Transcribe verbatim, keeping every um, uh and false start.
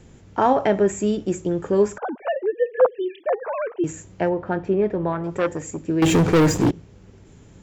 Our embassy is in close contact with the authorities and will continue to monitor the situation closely.